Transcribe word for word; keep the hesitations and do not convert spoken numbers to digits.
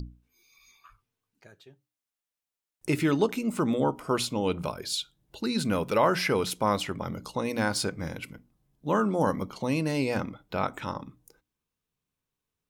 Gotcha. If you're looking for more personal advice, please note that our show is sponsored by McLean Asset Management. Learn more at mclean a m dot com.